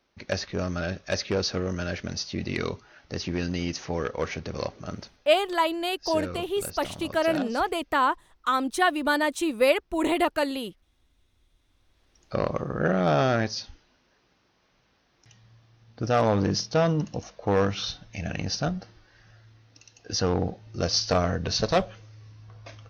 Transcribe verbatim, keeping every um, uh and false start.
S Q L, S Q L Server Management Studio that you will need for Orchard development. एअरलाईनने कोणतेही स्पष्टीकरण न देता आमच्या विमानाची वेळ पुढे ढकलली. Alright. The download is done, of course, in an instant. So let's start the setup.